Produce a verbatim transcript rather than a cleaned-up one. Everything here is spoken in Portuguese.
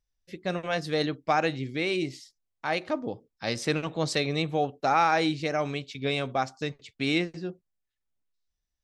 ficando mais velho, para de vez, aí acabou. Aí você não consegue nem voltar, aí geralmente ganha bastante peso.